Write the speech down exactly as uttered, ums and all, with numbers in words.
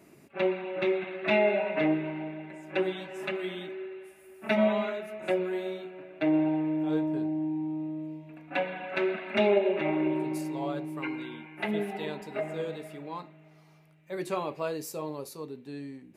Three, three, five, three, open. You can slide from the fifth down to the third if you want. Every time I play this song, I sort of do